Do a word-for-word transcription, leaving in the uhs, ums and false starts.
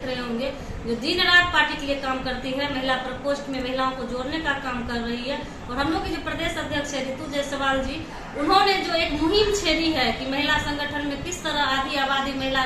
रहे होंगे जो दिन रात पार्टी के लिए काम करती है, महिला प्रकोष्ठ में महिलाओं को जोड़ने का काम कर रही है। और हम लोग के जो प्रदेश अध्यक्ष है ऋतु जायसवाल जी, उन्होंने जो एक मुहिम छेड़ी है कि महिला संगठन में किस तरह आधी आबादी महिला